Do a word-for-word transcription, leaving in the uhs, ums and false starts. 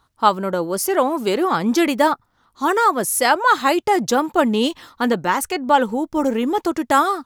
அவனோட உசரம் வெறும் அஞ்சடி தான், ஆனா அவன் செம ஹைட்டா ஜம்ப் பண்ணி அந்த பாஸ்கெட்பால் ஹூப்போட ரிம்ம தொட்டுட்டான்.